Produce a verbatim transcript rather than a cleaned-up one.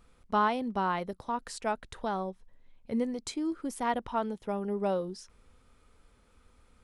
By and by the clock struck twelve, and then the two who sat upon the throne arose.